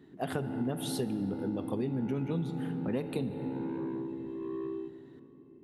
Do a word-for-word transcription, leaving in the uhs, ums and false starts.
اخذ نفس اللقبين من جون جونز، ولكن